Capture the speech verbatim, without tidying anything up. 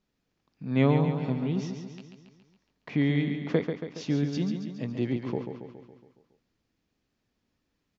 Neil Henrys, Kwek Siew Jin, and David Kwo.